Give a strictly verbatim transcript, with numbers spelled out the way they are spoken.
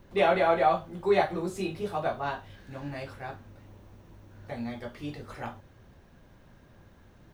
เดี๋ยวเดี๋ยวเดี๋ยวกูอยากรู้ซีนที่เขาแบบว่าน้องไนท์ครับแต่งงานกับพี่เถอะครับ